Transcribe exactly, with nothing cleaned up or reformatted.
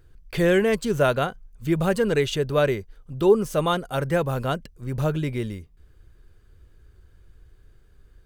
खेळण्याची जागा विभाजन रेषेद्वारे दोन समान अर्ध्या भागांत विभागली गेली.